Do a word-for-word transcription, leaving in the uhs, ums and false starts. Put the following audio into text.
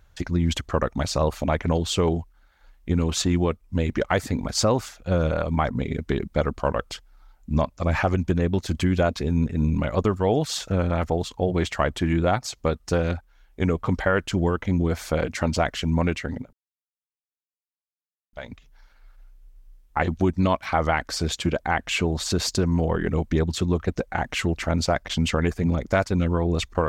particularly use the product myself, and I can also, you know, see what maybe I think myself uh, might make a bit better product. Not that I haven't been able to do that in, in my other roles. Uh, I've also always tried to do that, but, uh, you know, compared to working with uh, transaction monitoring in a bank, I would not have access to the actual system or, you know, be able to look at the actual transactions or anything like that in a role as product